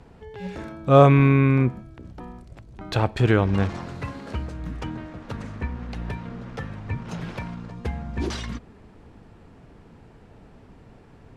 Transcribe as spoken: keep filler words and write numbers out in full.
음... 다 필요 없네.